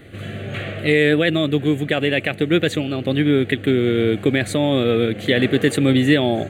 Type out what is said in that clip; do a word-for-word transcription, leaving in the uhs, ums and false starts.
Et ouais, non, donc vous gardez la carte bleue parce qu'on a entendu quelques commerçants euh, qui allaient peut-être se mobiliser en,